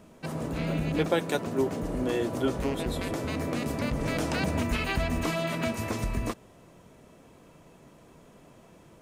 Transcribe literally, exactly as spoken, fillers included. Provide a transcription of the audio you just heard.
Mais pas quatre plots, mais deux plots ça suffit.